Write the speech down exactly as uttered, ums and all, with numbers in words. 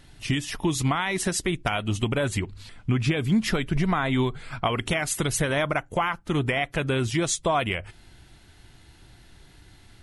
artísticos mais respeitados do Brasil. No dia vinte e oito de maio, a orquestra celebra quatro décadas de história.